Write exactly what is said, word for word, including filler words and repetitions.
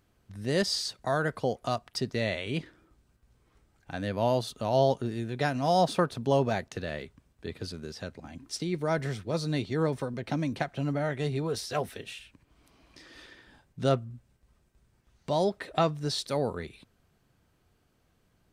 this article up today, and they've all, all they've gotten all sorts of blowback today because of this headline. Steve Rogers wasn't a hero for becoming Captain America. He was selfish. The bulk of the story